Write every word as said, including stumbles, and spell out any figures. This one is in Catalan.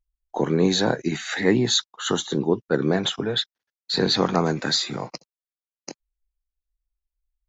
Cornisa i fris sostingut per mènsules sense ornamentació.